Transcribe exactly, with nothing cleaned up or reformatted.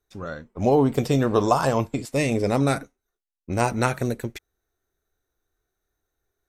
Right. The more we continue to rely on these things, and I'm not not knocking the computer.